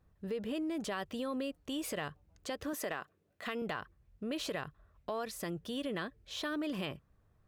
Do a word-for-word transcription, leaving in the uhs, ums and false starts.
विभिन्न जातियों में तीसरा, चथुसरा, खंडा, मिश्रा और संकीर्णा शामिल हैं।